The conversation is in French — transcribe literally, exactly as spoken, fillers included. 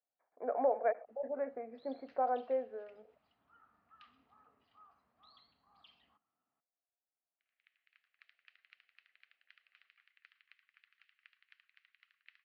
Non, bon, bref, désolé, c'est juste une petite parenthèse. euh.